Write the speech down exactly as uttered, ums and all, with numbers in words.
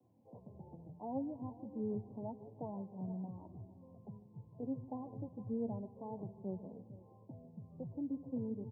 All you have to do is collect stars on the map. It is faster to do it on a private server. It can be created